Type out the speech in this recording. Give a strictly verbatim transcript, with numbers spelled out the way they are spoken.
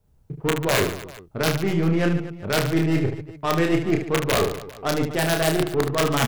football, rugby union, rugby league, अमेरिकी football अनि क्यानाडाली फुटबलमा